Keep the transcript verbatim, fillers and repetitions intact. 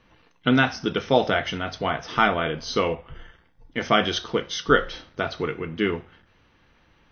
And that's the default action. That's why it's highlighted. So if I just click script, that's what it would do.